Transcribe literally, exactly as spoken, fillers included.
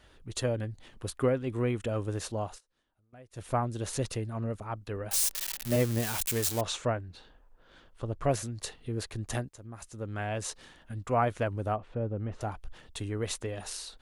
returning, was greatly grieved over this loss, and later founded a city in honour of Abderus, naming it after his lost friend. For the present, he was content to master the mares and drive them without further mishap to Eurystheus.